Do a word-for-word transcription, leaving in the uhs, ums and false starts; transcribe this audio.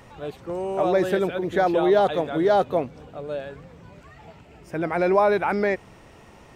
مشكور. الله يسلمكم ان شاء الله. وياكم وياكم. الله يعزك. سلم على الوالد عمي.